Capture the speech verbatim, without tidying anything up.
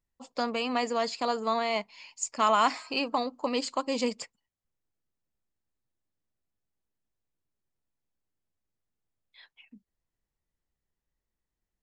também, mas eu acho que elas vão é, escalar e vão comer de qualquer jeito.